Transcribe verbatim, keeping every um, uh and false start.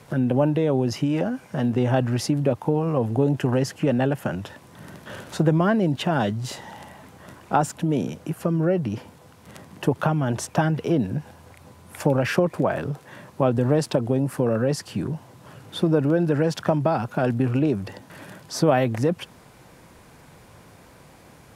And one day I was here and they had received a call of going to rescue an elephant. So the man in charge asked me if I'm ready to come and stand in for a short while while the rest are going for a rescue, so that when the rest come back, I'll be relieved. So I accept,